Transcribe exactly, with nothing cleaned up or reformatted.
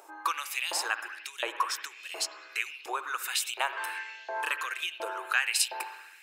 Conocerás la cultura y costumbres de un pueblo fascinante, recorriendo lugares increíbles.